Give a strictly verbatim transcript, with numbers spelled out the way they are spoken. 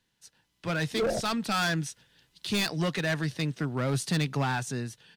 But I think yeah. sometimes you can't look at everything through rose-tinted glasses.